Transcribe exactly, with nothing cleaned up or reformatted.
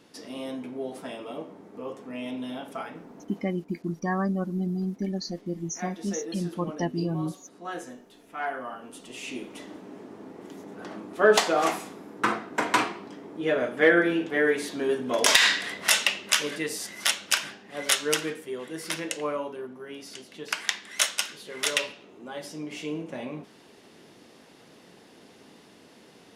and wolf ammo. Both ran uh, fine. Y dificultaba enormemente los aterrizajes en portaaviones. Firearms to shoot. Um, first off, you have a very, very smooth bolt. It just has a real good feel. This isn't oiled or greased. It's just, just a real nicely machined thing.